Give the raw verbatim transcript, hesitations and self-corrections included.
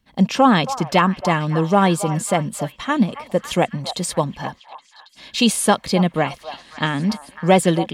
and tried to damp down the rising sense of panic that threatened to swamp her. She sucked in a breath and, resolutely